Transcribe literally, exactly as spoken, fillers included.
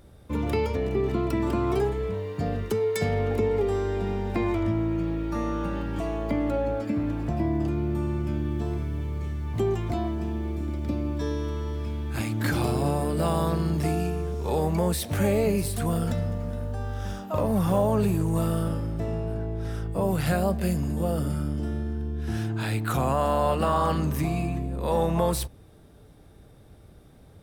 Most praised one, O Holy One, O helping one, I call on thee, O most